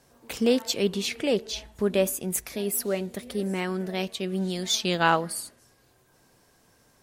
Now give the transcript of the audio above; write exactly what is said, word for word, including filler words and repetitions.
Cletg ei disch cletg, pudess ins crer suenter ch'il maun dretg ei vegnius schiraus.